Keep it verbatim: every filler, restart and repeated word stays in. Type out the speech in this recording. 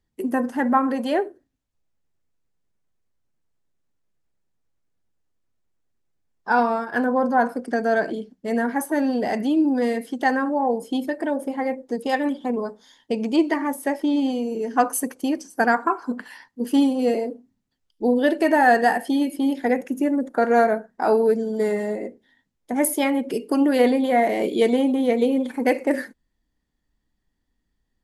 انت بتحب عمرو دياب؟ اه، انا برضو على فكره ده رايي، لان انا حاسه القديم فيه تنوع وفيه فكره وفيه حاجات، فيه اغاني حلوه. الجديد ده حاسه فيه هجص كتير صراحه وفيه، وغير كده لا، في في حاجات كتير متكرره، او ال تحس يعني ك- كله يا ليل يا يا ليل يا ليل حاجات كده.